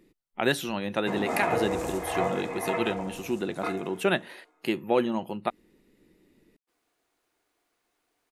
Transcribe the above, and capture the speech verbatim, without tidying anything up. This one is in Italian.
Adesso sono diventate delle case di produzione, perché questi autori hanno messo su delle case di produzione che vogliono contare